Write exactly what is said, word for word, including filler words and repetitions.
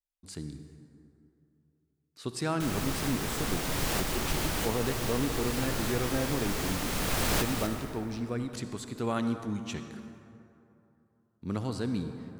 hodnocení. Sociální hodnocení osoby je v určitých ohledech velmi podobné úvěrovému ratingu, který banky používají při poskytování půjček. Mnoho zemí